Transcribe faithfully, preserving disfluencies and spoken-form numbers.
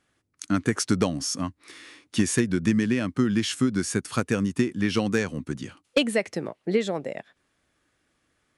Un texte dense, hein, qui essaye de démêler un peu les cheveux de cette fraternité légendaire, on peut dire. Exactement, légendaire.